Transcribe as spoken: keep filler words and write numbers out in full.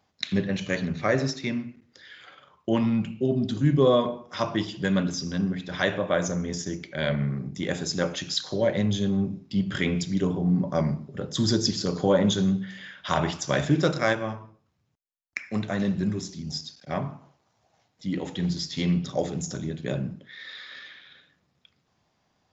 mit entsprechenden Filesystemen. Und oben drüber habe ich, wenn man das so nennen möchte, hypervisor-mäßig ähm, die F S Logics Core Engine. Die bringt wiederum, ähm, oder zusätzlich zur Core Engine, habe ich zwei Filtertreiber und einen Windows-Dienst, ja, die auf dem System drauf installiert werden.